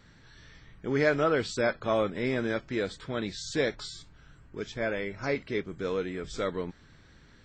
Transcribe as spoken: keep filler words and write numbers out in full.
And we had another set called an A N F P S twenty-six, which had a height capability of several